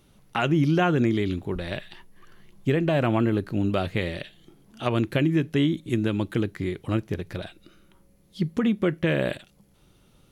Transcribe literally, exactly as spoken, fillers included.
அது இல்லாத நிலையிலும் கூட இரண்டாயிரம் ஆண்டுகளுக்கு முன்பாக அவன் கணிதத்தை இந்த மக்களுக்கு உணர்த்தியிருக்கிறான். இப்படிப்பட்ட